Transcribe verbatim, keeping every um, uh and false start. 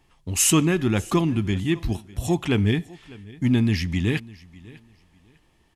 On sonnait de la corne de bélier pour proclamer une année jubilaire.